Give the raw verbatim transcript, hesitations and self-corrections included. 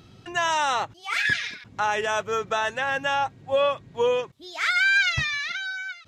Banana! Yeah! I have a banana! Whoa, whoa! Yeah!